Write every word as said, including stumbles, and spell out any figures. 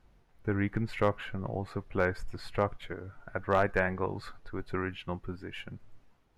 The reconstruction also placed the structure at right angles to its original position.